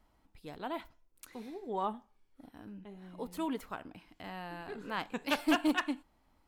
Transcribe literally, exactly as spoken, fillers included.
pelare. Åh! Oh. Um, mm. Otroligt charmig. Uh, nej.